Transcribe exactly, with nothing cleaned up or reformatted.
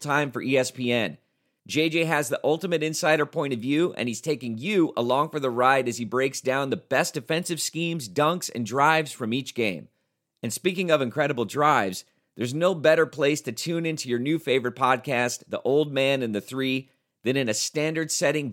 time for E S P N. J J has the ultimate insider point of view, and he's taking you along for the ride as he breaks down the best defensive schemes, dunks, and drives from each game. And speaking of incredible drives, there's no better place to tune into your new favorite podcast, The Old Man and the Three, than in a standard setting